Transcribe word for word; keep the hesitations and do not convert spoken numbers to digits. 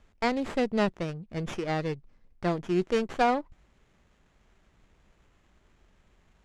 Annie said nothing, and she added, "Don't you think so?"